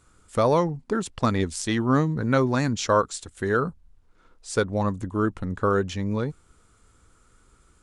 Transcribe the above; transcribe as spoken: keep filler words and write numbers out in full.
"Fellow, there's plenty of sea room and no land sharks to fear," said one of the group encouragingly.